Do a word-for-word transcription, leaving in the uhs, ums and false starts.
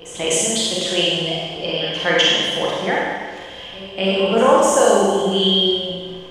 placement between uh, third and fourth year. Uh, but also we